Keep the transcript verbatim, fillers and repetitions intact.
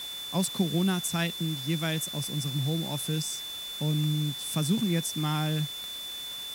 aus Corona-Zeiten, jeweils aus unserem Homeoffice und versuchen jetzt mal